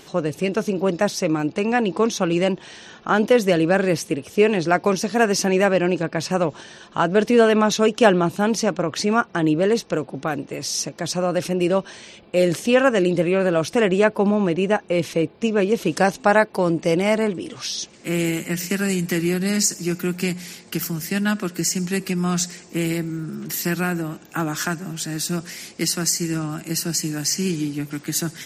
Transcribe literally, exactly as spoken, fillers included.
de ciento cincuenta se mantengan y consoliden antes de aliviar restricciones. La consejera de Sanidad, Verónica Casado, ha advertido además hoy que Almazán se aproxima a niveles preocupantes. Casado ha defendido el cierre del interior de la hostelería como medida efectiva y eficaz para contener el virus. Eh, el cierre de interiores yo creo que, que funciona porque siempre que hemos eh, cerrado ha bajado. O sea, eso, eso ha sido, eso ha sido así y yo creo que eso